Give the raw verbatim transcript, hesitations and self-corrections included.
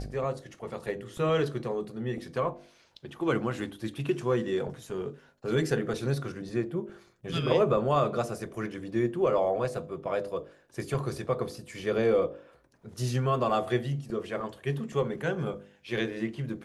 et cetera. Est-ce que tu préfères travailler tout seul? Est-ce que tu es en autonomie, et cetera. Et du coup, bah, moi, je vais tout expliquer, tu vois. Il est, en plus, euh, ça se voyait que ça lui passionnait ce que je lui disais et tout. Et je dis, bah ouais, Ouais. bah moi, grâce à ces projets de jeux vidéo et tout, alors en vrai, ça peut paraître. C'est sûr que c'est pas comme si tu gérais euh, dix humains dans la vraie vie qui doivent gérer un truc et tout, tu vois. Mais quand même, euh, gérer des équipes de